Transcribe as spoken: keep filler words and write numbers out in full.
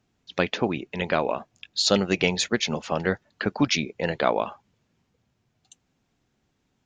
by Toi Inagawa, son of the gang's original founder Kakuji Inagawa.